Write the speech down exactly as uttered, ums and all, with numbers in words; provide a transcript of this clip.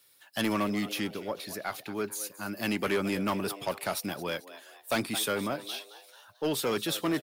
anyone on YouTube that watches it afterwards, and anybody on the Anomalous Podcast Network. Thank you so much. Also, I just wanted